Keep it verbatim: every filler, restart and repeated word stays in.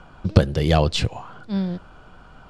本的要求啊。嗯，